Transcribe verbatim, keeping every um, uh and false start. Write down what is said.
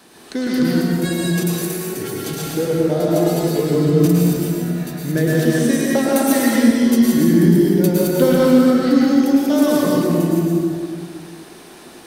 Mais qui s'est passé une, deux jours avant.